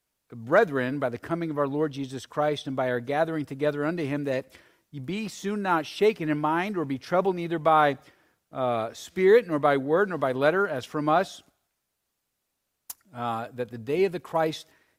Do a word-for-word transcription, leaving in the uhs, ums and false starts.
Brethren, by the coming of our Lord Jesus Christ and by our gathering together unto him, that ye be soon not shaken in mind, or be troubled neither by uh, spirit, nor by word, nor by letter, as from us, uh, that the day of the Christ